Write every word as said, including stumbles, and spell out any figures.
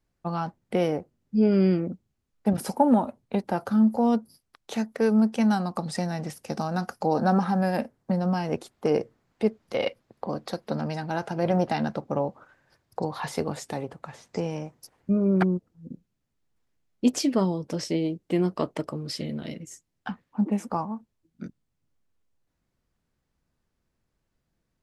のがあって、うん。でもそこも言ったら観光客向けなのかもしれないですけど、なんかこう生ハム目の前で切って、ピュッてこうちょっと飲みながら食べるみたいなところをこうはしごしたりとかして、うん。市場は私行ってなかったかもしれないです。あ、本当ですか？